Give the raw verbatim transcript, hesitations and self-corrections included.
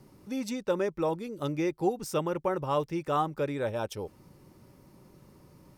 મોદીજી, તમે પ્લોગિંગ અંગે ખૂબ સમર્પણ ભાવથી કામ કરી રહ્યા છો.